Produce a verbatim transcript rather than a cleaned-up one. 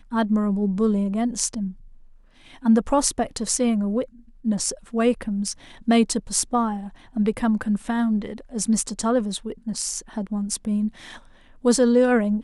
admirable bully against him, and the prospect of seeing a witness of Wakem's made to perspire and become confounded, as Mister Tulliver's witness had once been, was alluring